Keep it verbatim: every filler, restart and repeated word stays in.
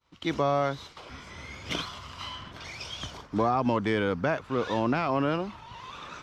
Monkey bars. Boy, I almost did a backflip on that one, didn't I?